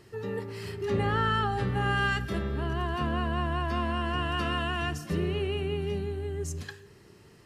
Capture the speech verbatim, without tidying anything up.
Now that the past is